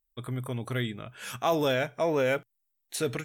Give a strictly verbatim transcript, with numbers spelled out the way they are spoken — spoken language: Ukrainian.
на Комік-кон Україна. Але, але, це при